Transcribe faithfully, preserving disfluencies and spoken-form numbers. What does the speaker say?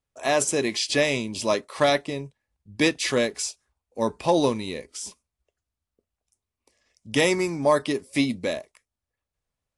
asset exchange like Kraken, Bittrex, or Poloniex. Gaming market feedback.